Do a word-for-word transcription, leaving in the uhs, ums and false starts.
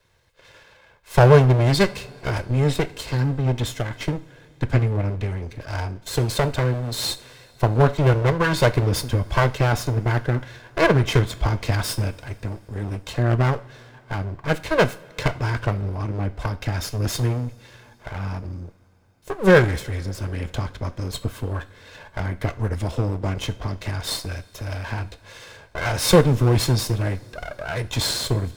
Following the music, uh, music can be a distraction depending on what I'm doing. Um, so sometimes if I'm working on numbers, I can listen to a podcast in the background. I gotta make sure it's a podcast that I don't really care about. Um, I've kind of cut back on a lot of my podcast listening um, for various reasons. I may have talked about those before. I got rid of a whole bunch of podcasts that uh, had uh, certain voices that I, I just sort of